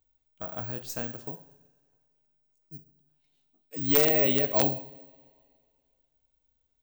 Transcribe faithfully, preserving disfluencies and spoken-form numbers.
I heard you saying before. Yeah, yeah. I'll